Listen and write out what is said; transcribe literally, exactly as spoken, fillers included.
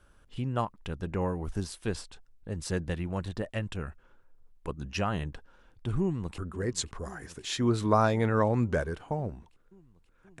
He knocked at the door with his fist and said that he wanted to enter, but the giant, to whom the her great surprise that she was lying in her own bed at home,